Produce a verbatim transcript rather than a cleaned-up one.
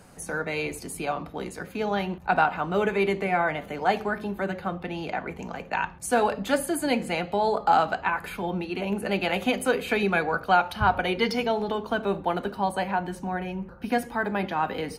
surveys to see how employees are feeling, about how motivated they are and if they like working for the company, everything like that. So just as an example of actual meetings, and again, I can't show you my work laptop, but I did take a little clip of one of the calls I had this morning because part of my job is